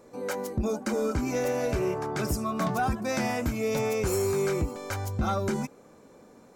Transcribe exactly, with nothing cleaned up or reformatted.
Mokorie, but mama back baby.